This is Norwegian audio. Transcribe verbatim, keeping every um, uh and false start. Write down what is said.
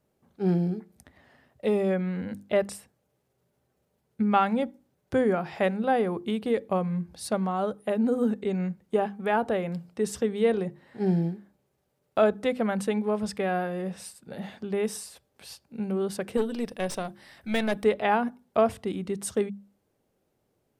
Mm. Øhm, at mange bøger handler jo ikke om så meget andet end ja, hverdagen, det trivielle. Mm. Og det kan man tænke, hvorfor skal jeg øh, læse noget så kedeligt? Altså, men at det er ofte i det trivielle,